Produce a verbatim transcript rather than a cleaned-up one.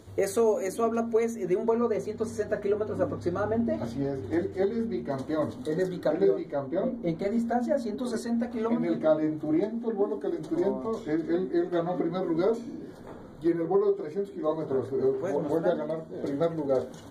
Eso, eso habla pues de un vuelo de ciento sesenta kilómetros aproximadamente. Así es, él, él es bicampeón. Él es bicampeón. Él es bicampeón. ¿En qué distancia? ciento sesenta kilómetros. En el calenturiento, el vuelo calenturiento, oh. él, él, él ganó primer lugar. Y en el vuelo de trescientos kilómetros, pues, vuelve a ganar primer lugar.